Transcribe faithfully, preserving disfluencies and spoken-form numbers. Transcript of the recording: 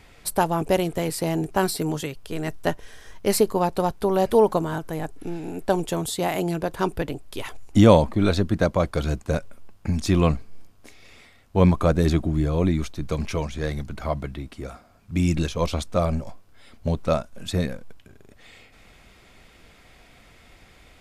vastaavaan perinteiseen tanssimusiikkiin, että esikuvat ovat tulleet ulkomailta ja Tom Jonesia ja Engelbert Humperdinckia. Joo, kyllä se pitää paikkansa, että silloin voimakkaita esikuvia oli just Tom Jones ja Engelbert Humperdinck ja Beatles osastaan, mutta se